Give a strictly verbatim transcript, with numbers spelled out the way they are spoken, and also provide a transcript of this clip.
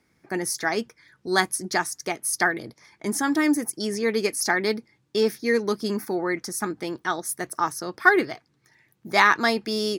going to strike. Let's just get started. And sometimes it's easier to get started if you're looking forward to something else that's also a part of it. That might be